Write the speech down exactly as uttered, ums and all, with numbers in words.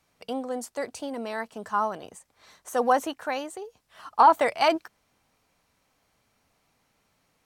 England's thirteen American colonies. So was he crazy? Author Ed